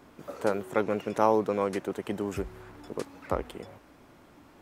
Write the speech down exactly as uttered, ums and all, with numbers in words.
Ten fragment metalu do nogi to taki duży. Takiej.